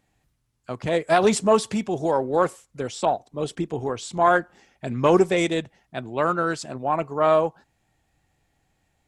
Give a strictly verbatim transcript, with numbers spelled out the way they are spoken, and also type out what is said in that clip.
Okay, at least most people who are worth their salt, most people who are smart and motivated and learners and want to grow